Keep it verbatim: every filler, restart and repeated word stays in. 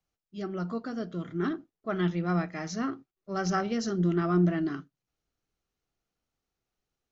I amb la coca de torna, quan arribava a casa, les àvies em donaven berenar.